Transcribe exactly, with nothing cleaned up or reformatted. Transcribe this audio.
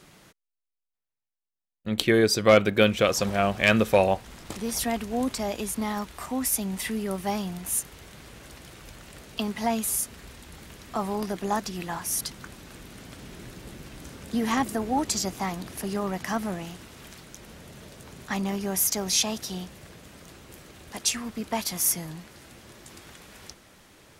And Kyoya survived the gunshot somehow, and the fall. This red water is now coursing through your veins. In place of all the blood you lost. You have the water to thank for your recovery. I know you're still shaky, but you will be better soon.